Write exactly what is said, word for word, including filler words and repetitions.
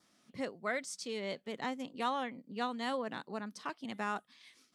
put words to it, but I think y'all are y'all know what I, what I'm talking about.